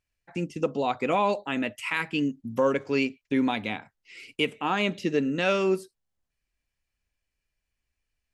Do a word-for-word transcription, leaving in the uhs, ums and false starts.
to the block at all, I'm attacking vertically through my gap. If I am to the nose